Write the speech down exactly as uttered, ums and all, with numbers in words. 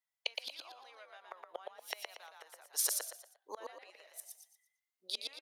If you only remember one thing about this episode, let it be this. You